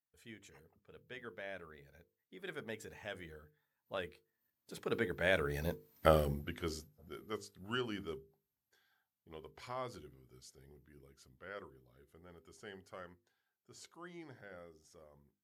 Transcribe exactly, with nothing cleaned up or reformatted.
the future, put a bigger battery in it, even if it makes it heavier, like just put a bigger battery in it. Um, because th- that's really the, you know, the positive of this thing would be like some battery life. And then at the same time, the screen has um,